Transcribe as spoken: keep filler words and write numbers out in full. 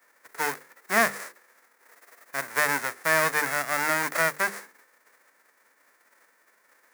Paul, yes. Had Venza failed in her unknown purpose?